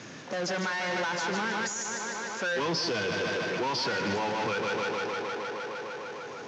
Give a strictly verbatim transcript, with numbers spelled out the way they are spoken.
Those are my last remarks. For well said, well said, well put.